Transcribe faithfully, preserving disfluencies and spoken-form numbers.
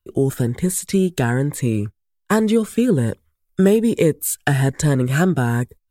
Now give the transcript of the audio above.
authenticity guarantee. And you'll feel it. Maybe it's a head-turning handbag,